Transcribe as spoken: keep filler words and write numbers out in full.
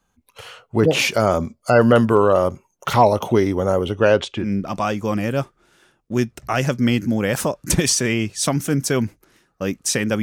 Which well, um, I remember a colloquy when I was a grad student. A bygone era. Would I have made more effort to say something to him? Like send a